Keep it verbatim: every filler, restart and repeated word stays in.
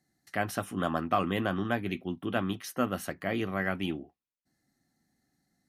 Descansa fonamentalment en una agricultura mixta de secà i regadiu.